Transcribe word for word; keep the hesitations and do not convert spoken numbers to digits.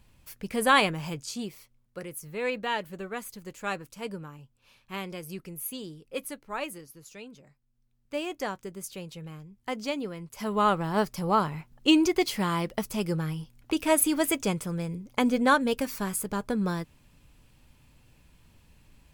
because I am a head chief, but it's very bad for the rest of the tribe of Tegumai, and as you can see, it surprises the stranger. They adopted the stranger man, a genuine Tawara of Tawar, into the tribe of Tegumai, because he was a gentleman and did not make a fuss about the mud.